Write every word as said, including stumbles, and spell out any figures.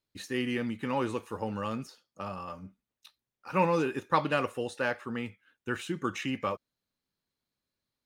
Stadium. You can always look for home runs. Um, I don't know that it's probably not a full stack for me. They're super cheap out.